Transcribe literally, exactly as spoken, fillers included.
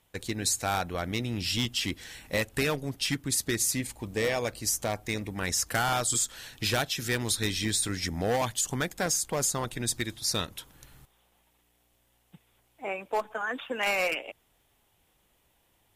aqui no estado, a meningite, é, tem algum tipo específico dela que está tendo mais casos? Já tivemos registros de mortes? Como é que está a situação aqui no Espírito Santo? É importante, né,